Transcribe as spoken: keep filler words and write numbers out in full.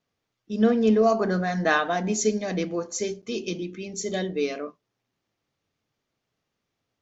In ogni luogo dove andava disegnò dei bozzetti e dipinse dal vero.